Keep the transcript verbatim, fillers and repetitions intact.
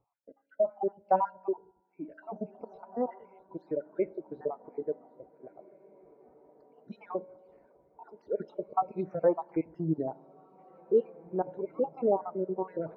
Raccontato, sì, hanno voluto sapere questo era questo, questo era quello, questo era quell'altro. Io ho cercato di fare la schettina e naturalmente non avevo